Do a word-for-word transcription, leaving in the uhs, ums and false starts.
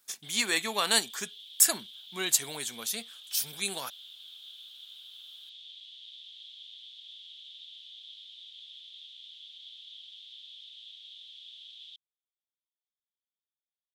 미 외교관은 그 틈을 제공해 준 것이 중국인 것 같아요.